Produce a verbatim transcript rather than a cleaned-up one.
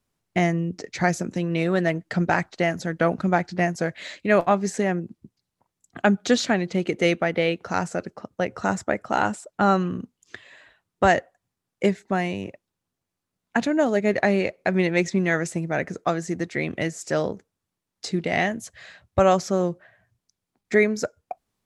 and try something new and then come back to dance, or don't come back to dance, or, you know, obviously I'm I'm just trying to take it day by day, class at a cl- like class by class. Um, but if my, I don't know, like I, I, I mean, it makes me nervous thinking about it, because obviously the dream is still to dance, but also dreams